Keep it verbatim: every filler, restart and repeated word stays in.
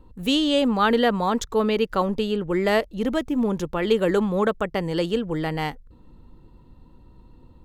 V A மாநில Montgomery கவுண்டியில் உள்ள இருபத்தி மூன்று பள்ளிகளும் மூடப்பட்ட நிலையில் உள்ளன.